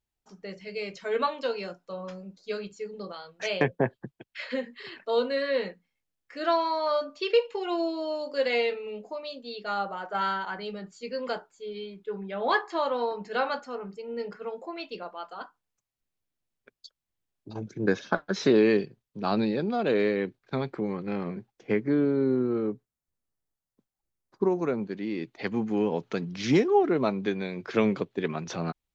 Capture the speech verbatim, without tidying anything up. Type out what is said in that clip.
그때 되게 절망적이었던 기억이 지금도 나는데 너는 그런 티비 프로그램 코미디가 맞아? 아니면 지금같이 좀 영화처럼 드라마처럼 찍는 그런 코미디가 맞아? 난 근데 사실 나는 옛날에 생각해보면은 개그 프로그램들이 대부분 어떤 유행어를 만드는 그런 것들이 많잖아.